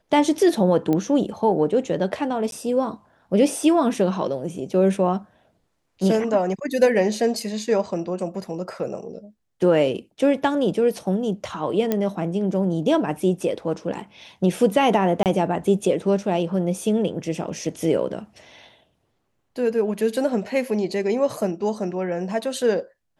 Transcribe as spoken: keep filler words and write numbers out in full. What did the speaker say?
但是自从我读书以后，我就觉得看到了希望，我觉得希望是个好东西，就是说，你看，真的，你会觉得人生其实是有很多种不同的可能的。对，就是当你就是从你讨厌的那个环境中，你一定要把自己解脱出来，你付再大的代价把自己解脱出来以后，你的心灵至少是自由的。对对，我觉得真的很佩服你这个，因为很多很多人他就是